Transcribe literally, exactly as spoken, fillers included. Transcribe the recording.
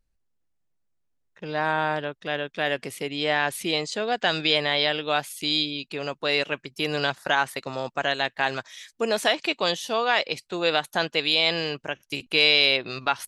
Claro, claro, claro, que sería así. En yoga también hay algo así que uno puede ir repitiendo una frase como para la calma. Bueno, sabes que con yoga estuve bastante bien, practiqué